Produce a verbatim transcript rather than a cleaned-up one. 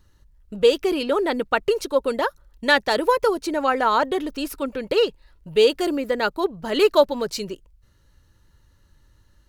బేకరీలో నన్ను పట్టించుకోకుండా నా తరువాత వచ్చిన వాళ్ళ ఆర్డర్లు తీసుకుంటుంటే బేకర్ మీద నాకు భలే కోపమొచ్చింది.